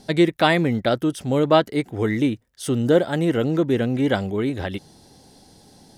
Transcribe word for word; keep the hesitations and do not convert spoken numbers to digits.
मागीर कांय मिनटांतूच मळबांत एक व्हडली, सुंदर आनी रंगबिरंगी रांगोळी घाली.